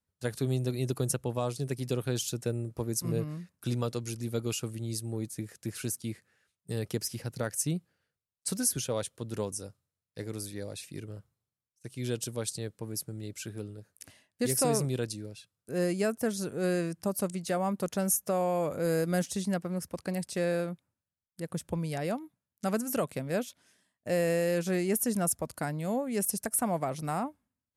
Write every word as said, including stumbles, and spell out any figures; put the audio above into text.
traktują mnie nie do końca poważnie, taki trochę jeszcze ten, powiedzmy, mm. klimat obrzydliwego szowinizmu i tych, tych wszystkich e, kiepskich atrakcji. Co ty słyszałaś po drodze, jak rozwijałaś firmę? Z takich rzeczy właśnie, powiedzmy, mniej przychylnych. Wiesz jak co, sobie z nimi radziłaś? Ja też to, co widziałam, to często mężczyźni na pewnych spotkaniach cię jakoś pomijają. Nawet wzrokiem, wiesz? Że jesteś na spotkaniu, jesteś tak samo ważna,